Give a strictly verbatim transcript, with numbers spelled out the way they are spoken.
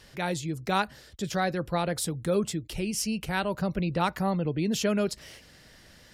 Guys, you've got to try their products, so go to K C Cattle Company dot com. It'll be in the show notes.